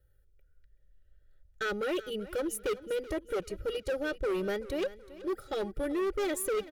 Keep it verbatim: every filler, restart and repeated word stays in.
আমাৰ ইনকম ষ্টেটমেণ্টত প্ৰতিফলিত হোৱা পৰিমাণটোৱে মোক সম্পূৰ্ণৰূপে আচৰিত